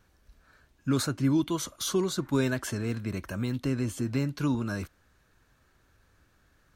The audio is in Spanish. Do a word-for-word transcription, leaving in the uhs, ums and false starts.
Los atributos solo se pueden acceder directamente desde dentro de una definición.